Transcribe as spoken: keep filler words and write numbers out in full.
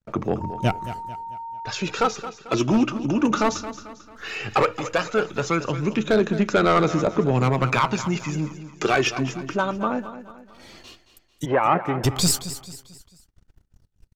abgebrochen. Ja, ja, ja. Das finde ich krass. Also gut, gut und krass. Aber ich dachte, das soll jetzt auch wirklich keine Kritik sein daran, dass sie es abgebrochen haben, aber gab es nicht diesen Drei-Stufen-Plan mal? Ja, den gibt es.